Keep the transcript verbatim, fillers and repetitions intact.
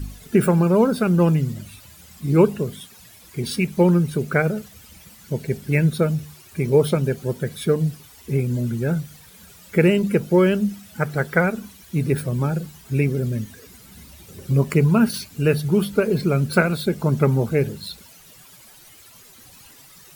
Difamadores anónimos y otros que sí ponen su cara o que piensan que gozan de protección e inmunidad, creen que pueden atacar y difamar libremente. Lo que más les gusta es lanzarse contra mujeres.